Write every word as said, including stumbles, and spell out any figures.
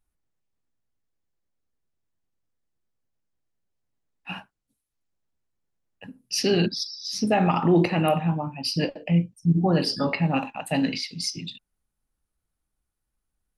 是是在马路看到他吗？还是哎经过的时候看到他在那里休息着？